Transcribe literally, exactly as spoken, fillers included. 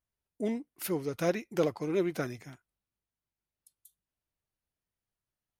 un feudatari de la corona britànica.